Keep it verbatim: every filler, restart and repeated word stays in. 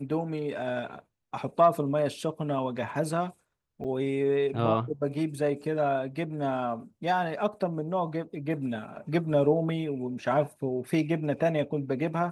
اندومي، آه، احطها في المية السخنة واجهزها، اه. وبرضه بجيب زي كده جبنة، يعني اكتر من نوع جب- جبنة جبنة رومي ومش عارف، وفي جبنة تانية كنت بجيبها